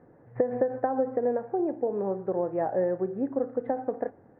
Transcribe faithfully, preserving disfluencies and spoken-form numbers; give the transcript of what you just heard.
Це все сталося не на фоні повного здоров'я. Водій короткочасно втратив